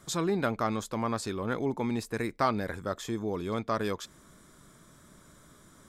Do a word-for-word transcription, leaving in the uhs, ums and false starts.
Rosa Lindan kannustamana silloinen ulkoministeri Tanner hyväksyi Vuolijoen tarjouksen.